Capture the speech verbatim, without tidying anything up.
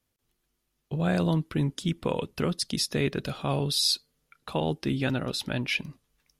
While on Prinkipo, Trotsky stayed at a house called the Yanaros Mansion.